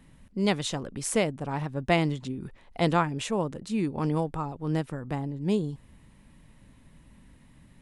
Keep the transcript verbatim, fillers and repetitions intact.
Never shall it be said that I have abandoned you, and I am sure that you, on your part, will never abandon me.